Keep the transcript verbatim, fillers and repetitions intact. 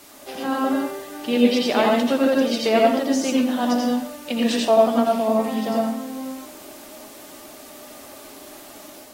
Gebe ich die Eindrücke, die ich während dem Singen hatte, in gesprochener Form wieder.